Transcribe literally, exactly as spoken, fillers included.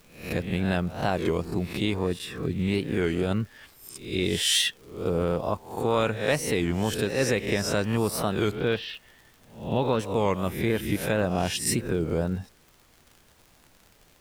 még nem tárgyaltunk ki, hogy, hogy mi jöjjön, és ö, akkor beszéljünk most az ezerkilencszáznyolcvanötös magas barna férfi felemás cipőben